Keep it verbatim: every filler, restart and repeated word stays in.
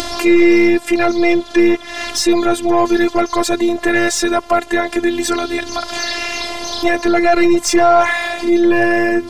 che finalmente sembra smuovere qualcosa di interesse da parte anche dell'Isola d'Elba. Niente, la gara inizia il